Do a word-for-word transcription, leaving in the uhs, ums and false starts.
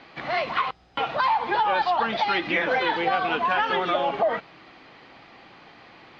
Uh, Spring Street, Spring Street, we have an attack going on.